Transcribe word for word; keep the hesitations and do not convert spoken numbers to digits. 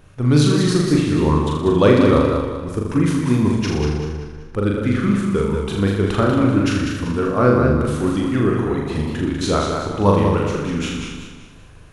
The miseries of the Hurons were lighted up with a brief gleam of joy, but it behooved them to make a timely retreat from their island before the Iroquois came to exact a bloody retribution.